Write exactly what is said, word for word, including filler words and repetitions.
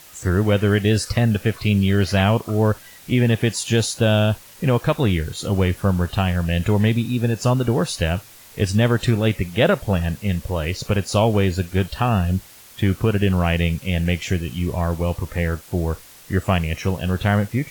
through, whether it is ten to fifteen years out, or even if it's just, uh, you know, a couple of years away from retirement, or maybe even it's on the doorstep. It's never too late to get a plan in place, but it's always a good time to put it in writing and make sure that you are well prepared for your financial and retirement future.